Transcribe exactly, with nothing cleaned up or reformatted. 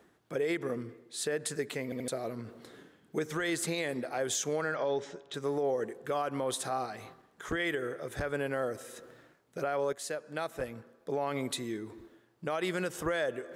But Abram said to the king of Sodom, with raised hand I have sworn an oath to the Lord, God Most High, creator of heaven and earth, that I will accept nothing belonging to you, not even a thread